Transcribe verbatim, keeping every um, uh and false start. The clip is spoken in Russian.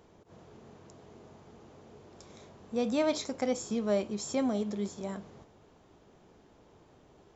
я девочка красивая и все мои друзья